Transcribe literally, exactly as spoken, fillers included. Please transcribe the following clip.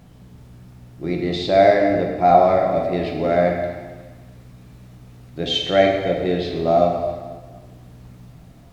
We discern the power of his word, the strength of his love,